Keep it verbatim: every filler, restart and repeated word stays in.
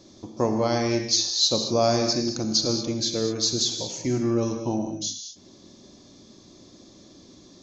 provides supplies and consulting services for funeral homes.